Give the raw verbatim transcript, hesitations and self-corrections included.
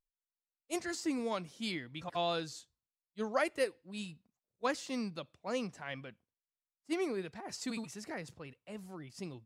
interesting one here, because you're right that we questioned the playing time, but seemingly the past two weeks, this guy has played every single